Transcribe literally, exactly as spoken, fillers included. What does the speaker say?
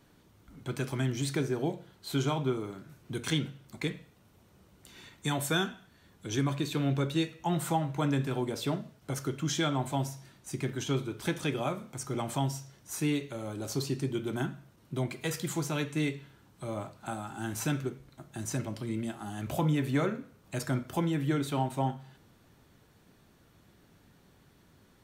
peut-être même jusqu'à zéro, ce genre de, de crime. Okay, et enfin, j'ai marqué sur mon papier « enfant » point d'interrogation, parce que toucher à l'enfance, c'est quelque chose de très très grave, parce que l'enfance, c'est euh, la société de demain. Donc, est-ce qu'il faut s'arrêter euh, à un simple, un simple, entre guillemets, à un premier viol? Est-ce qu'un premier viol sur enfant